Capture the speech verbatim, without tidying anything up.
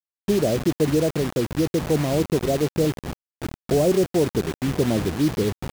temperatura es superior a treinta y siete coma ocho grados Celsius o hay reporte de síntomas de gripe